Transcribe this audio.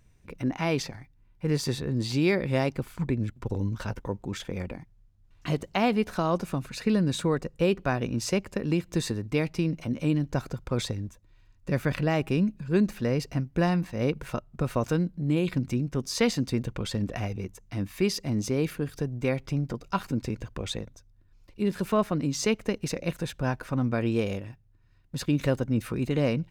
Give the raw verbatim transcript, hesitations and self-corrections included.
en ijzer. Het is dus een zeer rijke voedingsbron, gaat Orkus verder. Het eiwitgehalte van verschillende soorten eetbare insecten ligt tussen de dertien en eenentachtig procent. Ter vergelijking, rundvlees en pluimvee bevatten negentien tot zesentwintig procent eiwit en vis en zeevruchten dertien tot achtentwintig procent. In het geval van insecten is er echter sprake van een barrière. Misschien geldt het niet voor iedereen,